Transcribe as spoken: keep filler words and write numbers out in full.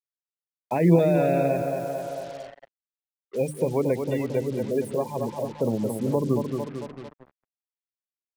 ايوه يا اسطى، بقول لك ايه، ده بالنسبه لي بصراحه من اكتر الممثلين برضه